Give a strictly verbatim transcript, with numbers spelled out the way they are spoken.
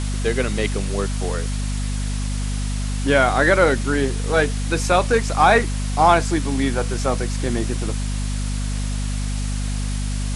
they're gonna make them work for it. Yeah, I gotta agree. Like the Celtics, I honestly believe that the Celtics can make it to the